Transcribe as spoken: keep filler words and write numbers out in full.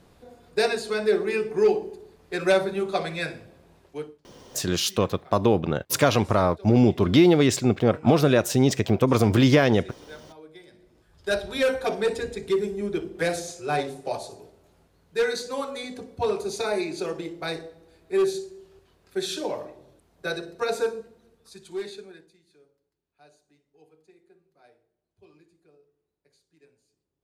then it's when the real growth in revenue coming in would... или что-то подобное. Скажем про Муму Тургенева, если, например, можно ли оценить каким-то образом влияние? That we are committed to giving you the best life possible. There is no need to politicize or be by. It is for sure that the present situation with the teacher has been overtaken by political expediency.